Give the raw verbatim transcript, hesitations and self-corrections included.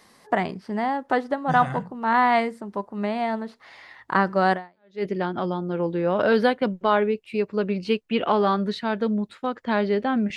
Aprende, né? Pode demorar um pouco mais, um pouco menos. Agora, Tercih edilen alanlar oluyor. Özellikle barbekü yapılabilecek bir alan, dışarıda mutfak tercih eden